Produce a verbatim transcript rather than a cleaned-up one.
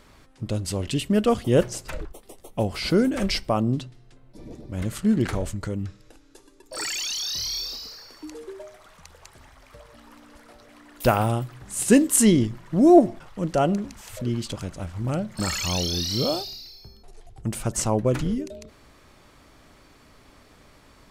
Und dann sollte ich mir doch jetzt auch schön entspannt meine Flügel kaufen können. Da sind sie! Woo! Und dann fliege ich doch jetzt einfach mal nach Hause und verzauber die.